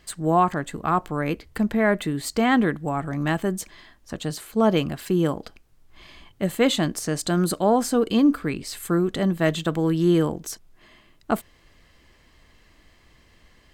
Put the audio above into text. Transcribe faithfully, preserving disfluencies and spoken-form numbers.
water to operate compared to standard watering methods, such as flooding a field. Efficient systems also increase fruit and vegetable yields.